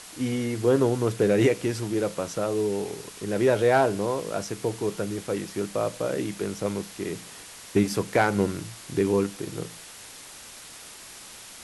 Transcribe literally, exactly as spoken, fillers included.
Y bueno, uno esperaría que eso hubiera pasado en la vida real, ¿no? Hace poco también falleció el Papa y pensamos que se hizo canon de golpe, ¿no?